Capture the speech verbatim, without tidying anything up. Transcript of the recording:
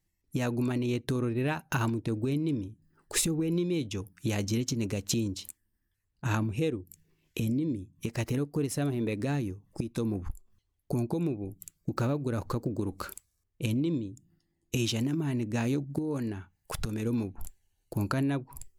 yaguma neyetororera aha mutwe gw'enimi kusha obw'enimi egyo yagira ekiniga kingi. Aha muheru enimi ekatera okukoresa amahembe gaayo kwita omubu, konka omubu gukaba gurahuka kuguruka. Enimi eija n'amaani gaayo goona kutomera omubu, konka nabwo